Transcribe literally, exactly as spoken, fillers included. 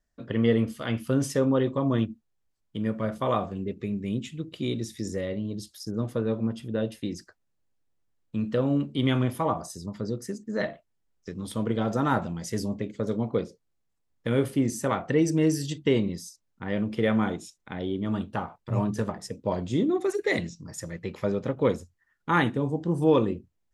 A primeira inf- a infância eu morei com a mãe. E meu pai falava, independente do que eles fizerem, eles precisam fazer alguma atividade física. Então, e minha mãe falava, vocês vão fazer o que vocês quiserem. Vocês não são obrigados a nada, mas vocês vão ter que fazer alguma coisa. Então eu fiz, sei lá, três meses de tênis. Aí eu não queria mais. Aí minha mãe, tá, pra onde você vai? Você pode não fazer tênis, mas você vai ter que fazer outra coisa. Ah, então eu vou pro vôlei.